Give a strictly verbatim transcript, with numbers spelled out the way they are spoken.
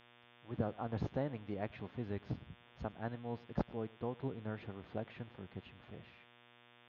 Without understanding the actual physics, some animals exploit total inertia reflection for catching fish.